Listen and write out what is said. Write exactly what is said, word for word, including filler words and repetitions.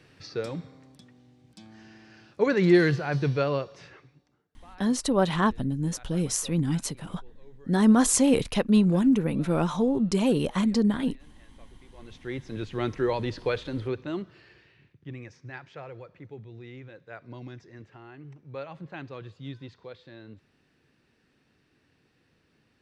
So, over the years, I've developed... As to what happened in this place three nights ago, and I must say it kept me wondering for a whole day and a night. Talk with people on the streets and just run through all these questions with them, getting a snapshot of what people believe at that moment in time. But oftentimes I'll just use these questions